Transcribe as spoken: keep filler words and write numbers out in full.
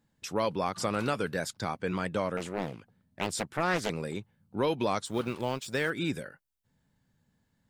Roblox on another desktop in my daughter's room, and surprisingly, Roblox wouldn't launch there either.